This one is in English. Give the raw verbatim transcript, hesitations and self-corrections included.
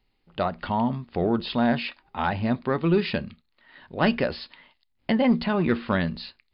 dot com forward slash iHempRevolution. Like us, and then tell your friends.